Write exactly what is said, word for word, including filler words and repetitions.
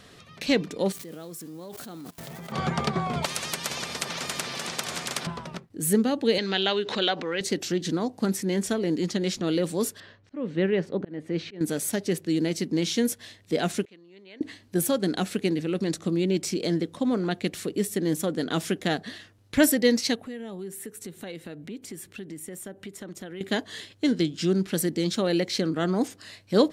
capped off the rousing welcome. Zimbabwe and Malawi collaborate at regional, continental and international levels through various organizations such as the United Nations, the African Union, the Southern African Development Community and the Common Market for Eastern and Southern Africa. President Chakwera, who is sixty-five, beat his predecessor Peter Mutharika in the June presidential election runoff, helped